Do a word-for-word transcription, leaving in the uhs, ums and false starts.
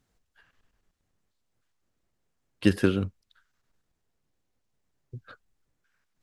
Getiririm.